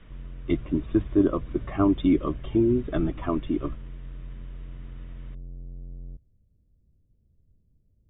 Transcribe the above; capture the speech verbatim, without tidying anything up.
It consisted of the County of Kings and the County of